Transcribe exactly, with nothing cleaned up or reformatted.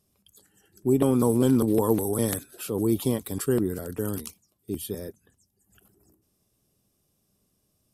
We don't know when the war will end, so we can't contribute our journey, he said.